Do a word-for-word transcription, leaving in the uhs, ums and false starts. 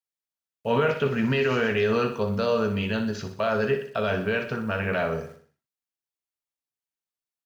Oberto primero heredó el condado de Milán de su padre, Adalberto el Margrave.